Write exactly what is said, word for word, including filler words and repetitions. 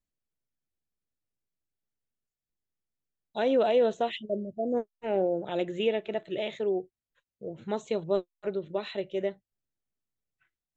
ايوه ايوه صح، لما كانوا على جزيره كده في الاخر و... وفي مصيف برضه في بحر كده.